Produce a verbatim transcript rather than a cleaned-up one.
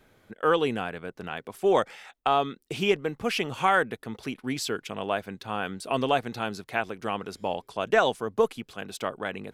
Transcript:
an early night of it the night before. Um, he had been pushing hard to complete research on a Life and Times, on the Life and Times of Catholic dramatist Paul Claudel for a book he planned to start writing at